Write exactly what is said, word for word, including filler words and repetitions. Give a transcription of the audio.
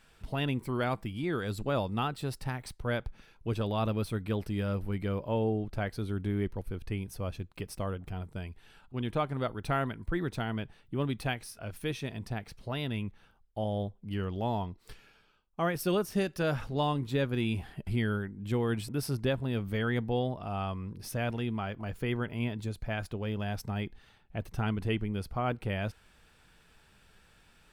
planning throughout the year as well, not just tax prep, which a lot of us are guilty of. We go, oh, taxes are due April fifteenth, so I should get started kind of thing. When you're talking about retirement and pre-retirement, you want to be tax efficient and tax planning all year long. All right, so let's hit uh, longevity here, George. This is definitely a variable. Um, sadly, my, my favorite aunt just passed away last night at the time of taping this podcast.